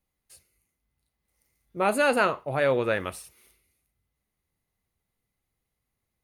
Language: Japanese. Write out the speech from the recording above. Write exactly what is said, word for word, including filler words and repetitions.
増田さん、おはようございます。